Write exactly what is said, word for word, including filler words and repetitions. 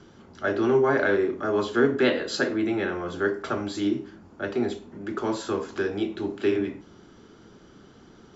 I don't know why I, I was very bad at sight reading and I was very clumsy. I think it's because of the need to play with